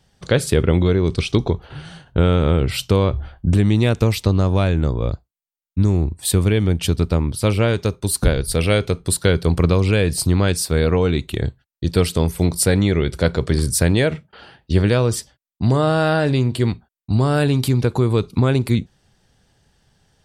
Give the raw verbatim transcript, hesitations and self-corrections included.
В подкасте я прям говорил эту штуку, что для меня то, что Навального, ну, все время что-то там сажают, отпускают, сажают, отпускают, он продолжает снимать свои ролики, и то, что он функционирует как оппозиционер, являлось маленьким, маленьким такой вот, маленькой